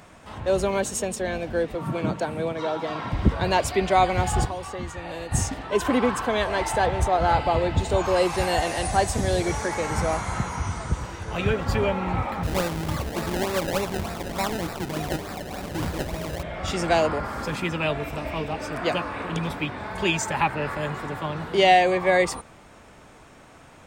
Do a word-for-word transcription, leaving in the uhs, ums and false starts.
There was almost a sense around the group of we're not done, we want to go again. And that's been driving us this whole season. And it's it's pretty big to come out and make statements like that, but we've just all believed in it and, and played some really good cricket as well. Are you able to um, confirm if you're available? She's available. So she's available for that. Oh, that's a, yep. that, you must be pleased to have her for, for the final. Yeah, we're very...